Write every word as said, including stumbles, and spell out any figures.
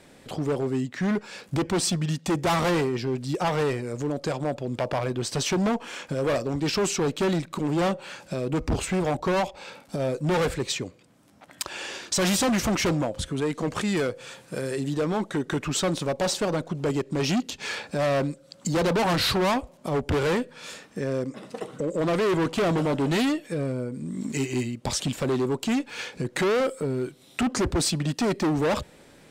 ouvert au véhicule, des possibilités d'arrêt, je dis arrêt volontairement pour ne pas parler de stationnement, euh, voilà, donc des choses sur lesquelles il convient euh, de poursuivre encore euh, nos réflexions. S'agissant du fonctionnement, parce que vous avez compris euh, euh, évidemment que, que tout ça ne va pas se faire d'un coup de baguette magique, euh, il y a d'abord un choix à opérer. Euh, on, on avait évoqué à un moment donné, euh, et, et parce qu'il fallait l'évoquer, que euh, toutes les possibilités étaient ouvertes.